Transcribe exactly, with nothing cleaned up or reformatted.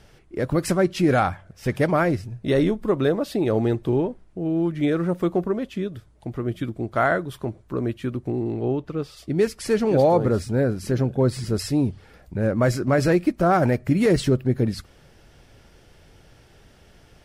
E como é que você vai tirar? Você quer mais, né? E aí o problema, assim, aumentou, o dinheiro já foi comprometido. Comprometido com cargos, comprometido com outras... E mesmo que sejam questões. Obras, né? Sejam coisas assim, né? Mas, mas aí que tá, né? Cria esse outro mecanismo.